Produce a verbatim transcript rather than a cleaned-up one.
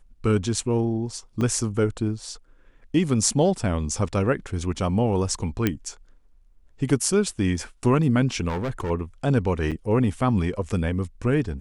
Burgess rolls, lists of voters. Even small towns have directories which are more or less complete. He could search these for any mention or record of anybody or any family of the name of Braden.